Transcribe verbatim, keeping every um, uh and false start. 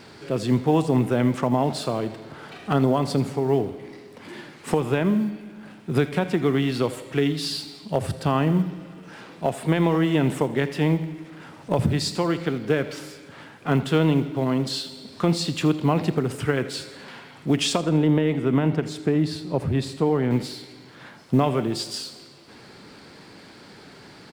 that's imposed on them from outside and once and for all. For them, the categories of place, of time, of memory and forgetting, of historical depth and turning points constitute multiple threads which suddenly make the mental space of historians, novelists,